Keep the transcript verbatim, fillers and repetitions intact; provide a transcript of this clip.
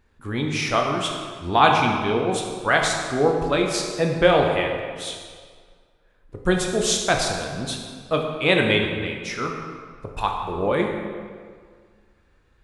green shutters, lodging bills, brass door plates, and bell handles. The principal specimens of animated nature, the potboy,